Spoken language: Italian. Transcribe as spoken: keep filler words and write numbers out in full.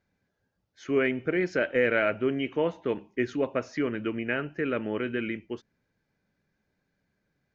Sua impresa era ad ogni costo e sua passione dominante l'amore dell'impostazione.